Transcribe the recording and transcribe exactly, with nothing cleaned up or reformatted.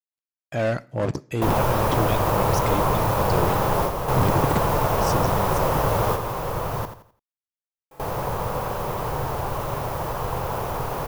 Air or air entering or escaping